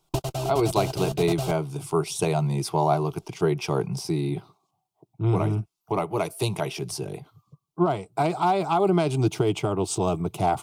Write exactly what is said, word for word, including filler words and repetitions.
I always like to let Dave have the first say on these while I look at the trade chart and see mm-hmm. what I what I what I think I should say. Right. I, I I would imagine the trade chart will still have McCaffrey